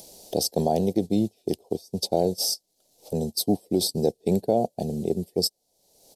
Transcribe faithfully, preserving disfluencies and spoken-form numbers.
Das Gemeindegebiet wird größtenteils von den Zuflüssen der Pinka, einem Nebenfluss,